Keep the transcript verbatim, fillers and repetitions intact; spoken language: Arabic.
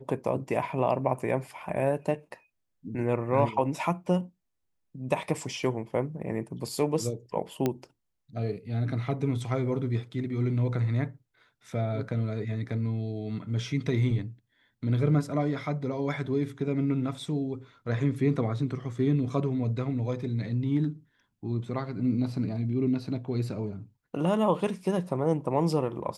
ممكن تقضي أحلى أربع أيام في حياتك من الراحة، ايوه والناس حتى الضحكة في وشهم، فاهم يعني؟ أنت تبص له بس بالظبط. تبقى مبسوط. ايوه يعني كان حد من صحابي برضو بيحكي لي، بيقول ان هو كان هناك، فكانوا يعني كانوا ماشيين تايهين، من غير ما يسالوا اي حد لقوا واحد وقف كده منه لنفسه، رايحين فين، طب عايزين تروحوا فين، وخدهم وداهم لغايه ال- النيل. وبصراحه كانت الناس يعني بيقولوا الناس هناك كويسه قوي يعني. لا لا، وغير كده كمان أنت منظر